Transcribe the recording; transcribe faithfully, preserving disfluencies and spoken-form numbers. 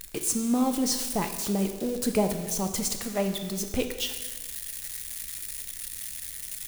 Its marvellous effects lay all together in this artistic arrangement as a picture.